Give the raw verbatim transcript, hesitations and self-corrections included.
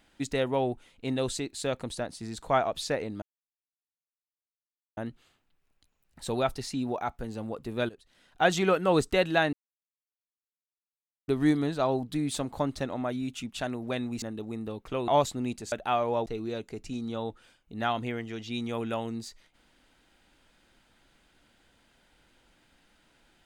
their role in those circumstances is quite upsetting, man. And so we have to see what happens and what develops. As you lot know, it's deadline. The rumours. I'll do some content on my YouTube channel when we send the window closed. Arsenal need to start Arrow. We had Coutinho. Now I'm hearing Jorginho loans.